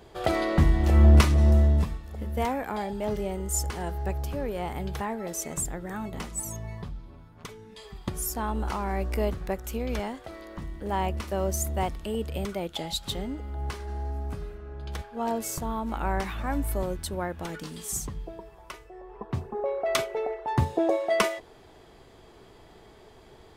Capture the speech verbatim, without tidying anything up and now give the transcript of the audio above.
There are millions of bacteria and viruses around us. Some are good bacteria, like those that aid in digestion, while some are harmful to our bodies.